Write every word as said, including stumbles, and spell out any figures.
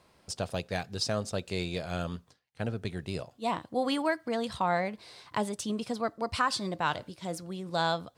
stuff like that. This sounds like a um, kind of a bigger deal. Yeah. Well, we work really hard as a team because we're we're passionate about it, because we love